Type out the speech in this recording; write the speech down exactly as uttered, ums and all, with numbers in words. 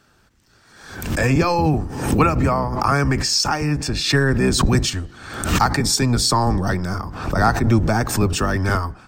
Hey, yo, what up, y'all? I am excited to share this with you. I can sing a song right now. Like, I can do backflips right now.